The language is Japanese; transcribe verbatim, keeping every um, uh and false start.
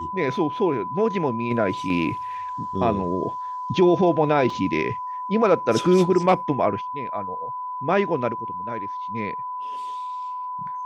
ね、そう、そうよ。文字も見えないし、あの、うん、情報もないしで、今だったら Google マップもあるしね、あの、迷子になることもないですしね。